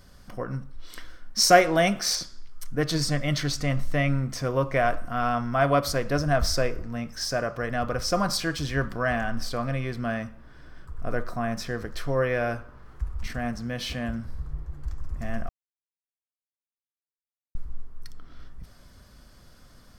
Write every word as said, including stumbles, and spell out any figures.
important. Site links, that's just an interesting thing to look at. Um, my website doesn't have site links set up right now, but if someone searches your brand, so I'm going to use my other clients here, Victoria, Transmission, and